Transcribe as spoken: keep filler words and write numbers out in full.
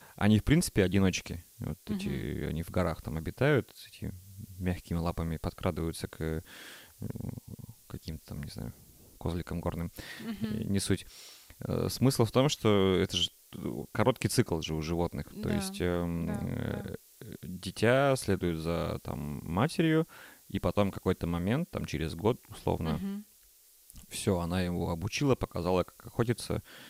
Они, в принципе, одиночки. Вот uh-huh. эти, они в горах там обитают, эти мягкими лапами подкрадываются к каким-то там, не знаю, козликам горным. Uh-huh. Не суть. Смысл в том, что это же короткий цикл же у животных. Да. То есть э, да, э, да. дитя следует за там матерью, и потом какой-то момент, там через год, условно, uh-huh. все, она его обучила, показала, как охотиться,